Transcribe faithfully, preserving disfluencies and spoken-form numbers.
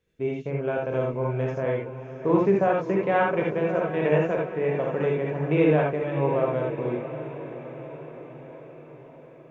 Please Shimla तरफ घूमने side, तो उस हिसाब से क्या प्रेफरेंस अपने रह सकते हैं कपड़े के, ठंडी इलाके में होगा अगर कोई।